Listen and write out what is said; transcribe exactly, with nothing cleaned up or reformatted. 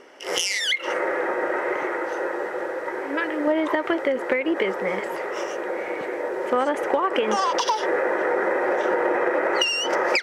I don't know what is up with this birdie business. It's a lot of squawking.